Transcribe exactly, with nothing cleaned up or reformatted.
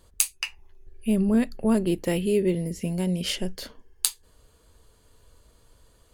emwe wagitaho ibiri nizinga n'ishatu.